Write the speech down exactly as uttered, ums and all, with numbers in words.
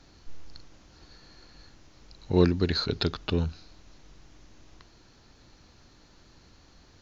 ольбрих это кто